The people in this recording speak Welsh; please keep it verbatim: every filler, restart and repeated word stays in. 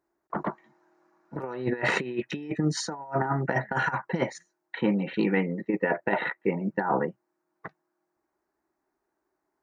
Roeddech chi i gyd yn sôn am bethau hapus cyn i chi fynd gyda'r bechgyn i dalu.